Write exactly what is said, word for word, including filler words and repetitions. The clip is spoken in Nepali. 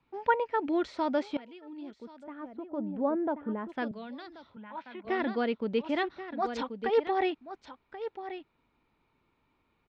कम्पनीका बोर्ड सदस्यहरूले उनीहरूको चासोको द्वन्द खुलासा गर्न अस्वीकार गरेको देखेर म छक्कै परे म छक्कै परे